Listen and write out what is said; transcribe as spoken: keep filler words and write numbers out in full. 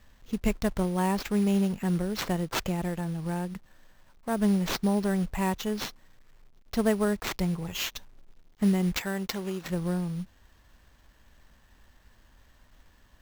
He picked up the last remaining embers that had scattered on the rug, rubbing the smoldering patches till they were extinguished, and then turned to leave the room.